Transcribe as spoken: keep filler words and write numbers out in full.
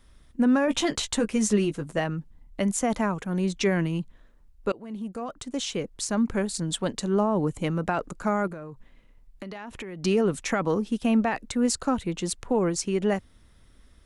The merchant took his leave of them, and set out on his journey. But when he got to the ship, some persons went to law with him about the cargo, and after a deal of trouble he came back to his cottage as poor as he had left.